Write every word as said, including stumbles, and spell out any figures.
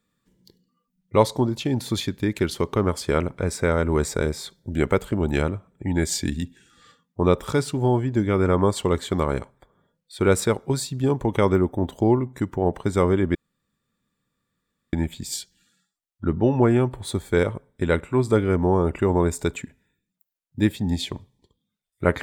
Lorsqu'on détient une société, qu'elle soit commerciale, S A R L ou S A S, ou bien patrimoniale, une S C I, on a très souvent envie de garder la main sur l'actionnariat. Cela sert aussi bien pour garder le contrôle que pour en préserver les bénéfices. Le bon moyen pour ce faire est la clause d'agrément à inclure dans les statuts. Définition.